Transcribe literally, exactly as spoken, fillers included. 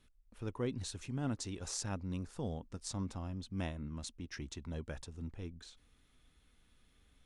for the greatness of humanity, a saddening thought that sometimes men must be treated no better than pigs.